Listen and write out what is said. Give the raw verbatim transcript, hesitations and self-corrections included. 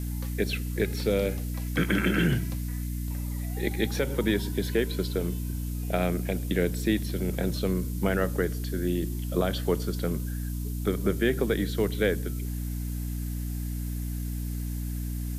it's it's uh, except for the escape system um, and you know seats and, and some minor upgrades to the life support system, the the vehicle that you saw today. The,